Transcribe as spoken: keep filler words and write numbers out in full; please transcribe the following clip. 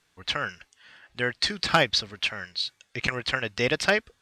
return. There are two types of returns. It can return a data type